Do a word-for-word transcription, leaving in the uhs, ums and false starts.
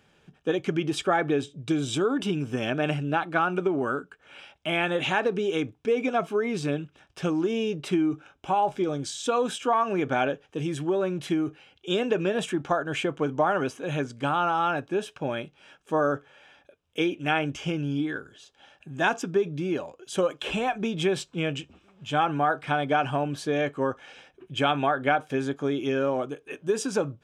that it could be described as deserting them and had not gone to the work. And it had to be a big enough reason to lead to Paul feeling so strongly about it that he's willing to end a ministry partnership with Barnabas that has gone on at this point for eight, nine, ten years. That's a big deal. So it can't be just, you know, John Mark kind of got homesick or John Mark got physically ill. This is a